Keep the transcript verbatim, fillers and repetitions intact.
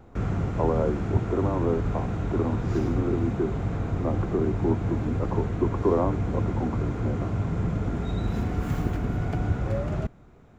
ale aj o Trnave a Trnavskej univerzite, na ktorej pôsobí ako doktorant, a to konkrétne na